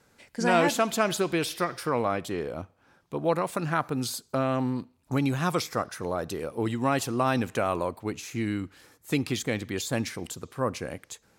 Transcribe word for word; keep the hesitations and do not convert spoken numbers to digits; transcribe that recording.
No, I have... sometimes there'll be a structural idea, but what often happens um, when you have a structural idea or you write a line of dialogue which you think is going to be essential to the project,